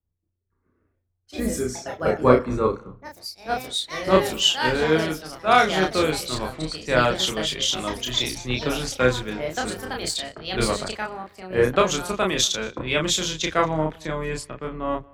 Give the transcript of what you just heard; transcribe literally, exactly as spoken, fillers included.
Jesus. Tak, wipe za okno. No cóż, no cóż e, tak, że to jest nowa funkcja, trzeba się jeszcze nauczyć z niej korzystać, więc... Dobrze, co tam jeszcze? Ja myślę, że ciekawą opcją jest... Dobrze, co tam jeszcze? Ja myślę, że ciekawą opcją jest na pewno...